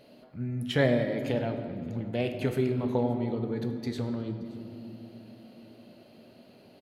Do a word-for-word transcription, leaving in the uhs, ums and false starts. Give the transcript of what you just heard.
Mm, Cioè, che era il vecchio film comico dove tutti sono i...